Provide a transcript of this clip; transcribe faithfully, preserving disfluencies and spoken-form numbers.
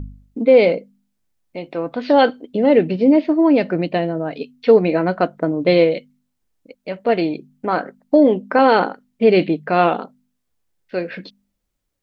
で、えっと、私はいわゆるビジネス翻訳みたいなのはい興味がなかったので、やっぱり、まあ、本か、テレビか、そういう吹き